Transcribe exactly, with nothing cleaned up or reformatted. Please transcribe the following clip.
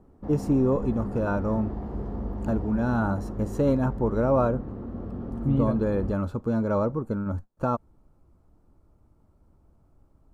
fallecido y nos quedaron algunas escenas por grabar. Mira. Donde ya no se podían grabar porque no estaba.